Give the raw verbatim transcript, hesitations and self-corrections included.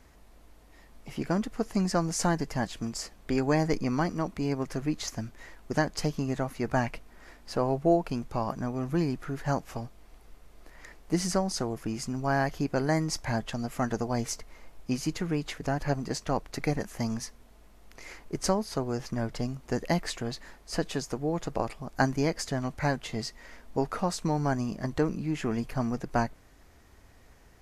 If you're going to put things on the side attachments, be aware that you might not be able to reach them without taking it off your back, so a walking partner will really prove helpful. This is also a reason why I keep a lens pouch on the front of the waist, easy to reach without having to stop to get at things. It's also worth noting that extras, such as the water bottle and the external pouches, will cost more money and don't usually come with a back.